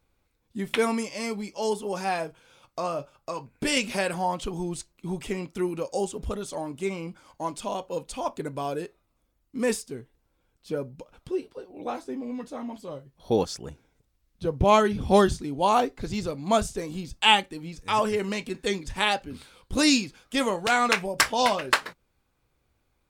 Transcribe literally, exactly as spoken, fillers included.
You feel me? And we also have a a big head honcho who's who came through to also put us on game on top of talking about it, Mister Jab- please, please, last name one more time. I'm sorry. Horsley. Jabari Horsley. Why? Because he's a Mustang. He's active. He's out here making things happen. Please give a round of applause.